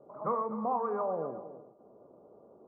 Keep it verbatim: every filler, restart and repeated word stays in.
to Mario.